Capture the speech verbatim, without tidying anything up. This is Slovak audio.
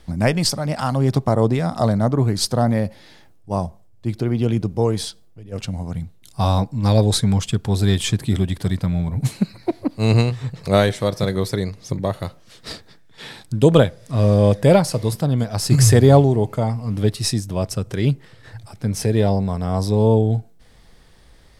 Na jednej strane áno, je to paródia, ale na druhej strane, wow, tí, ktorí videli The Boys, vedia, o čom hovorím. A naľavo si môžete pozrieť všetkých ľudí, ktorí tam umrú. Uh-huh. Aj Schwarzenegger srin, som bacha. Dobre, uh, teraz sa dostaneme asi k seriálu roka dvetisícdvadsaťtri a ten seriál má názov